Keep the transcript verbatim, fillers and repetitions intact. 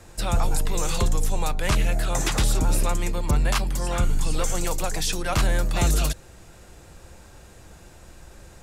I was pulling hoes before my bank had come. I'm super slimy, but my neck on piranha. Pull up on your block and shoot out the Impala.